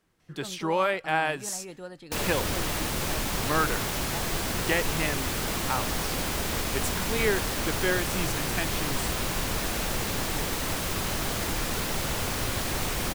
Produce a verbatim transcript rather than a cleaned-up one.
Destroy as kill, murder, get him out. It's clear the Pharisees' intentions